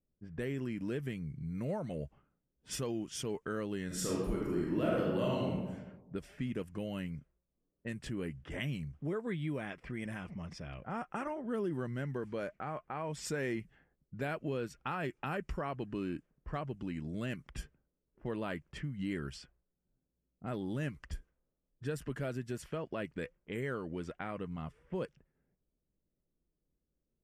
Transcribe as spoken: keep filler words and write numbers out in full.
daily living normal so so early and so quickly, let alone the feat of going into a game. Where were you at three and a half months out? I, I don't really remember, but I'll, I'll say that was I I probably probably limped for like two years. I limped just because it just felt like the air was out of my foot.